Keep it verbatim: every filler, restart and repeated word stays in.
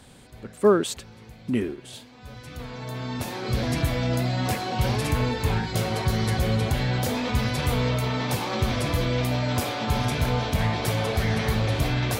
But first, news.